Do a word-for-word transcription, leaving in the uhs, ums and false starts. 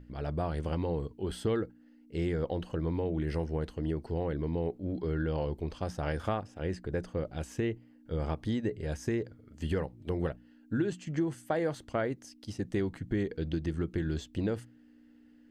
bah, la barre est vraiment euh, au sol. Et euh, entre le moment où les gens vont être mis au courant et le moment où euh, leur contrat s'arrêtera, ça risque d'être assez euh, rapide et assez violent. Donc voilà. Le studio Firesprite, qui s'était occupé de développer le spin-off,